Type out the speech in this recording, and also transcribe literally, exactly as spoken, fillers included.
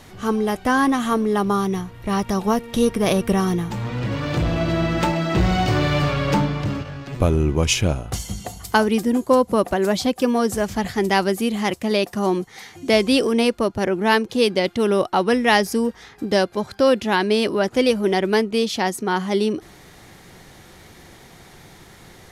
هم لتانه هم لمانه راته غوږ کېږده ای ګرانه. پلوشه اوریدونکو په پلوشه کې مو ظفر خندا وزیر هرکلی کوم. د دې اونۍ په پروګرام کې د ټولو اول رازو د پښتو ډرامې وتلې هنرمندې شازما حلیم